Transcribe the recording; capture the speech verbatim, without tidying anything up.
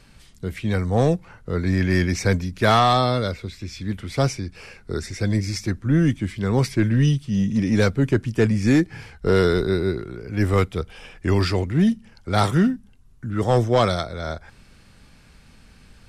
Euh, finalement, euh, les, les, les syndicats, la société civile, tout ça, c'est, euh, c'est ça n'existait plus et que finalement c'était lui qui, il, il a un peu capitalisé euh, les votes. Et aujourd'hui, la rue lui renvoie la, la